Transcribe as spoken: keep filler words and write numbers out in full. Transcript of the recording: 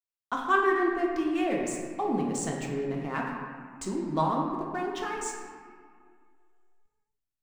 one hundred fifty years, only a century and a half. Too long for the franchise?